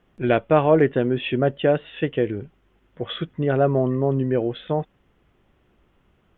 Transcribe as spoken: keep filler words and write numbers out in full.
La parole est à Monsieur Matthias Fekl, pour soutenir l'amendement numéro cent.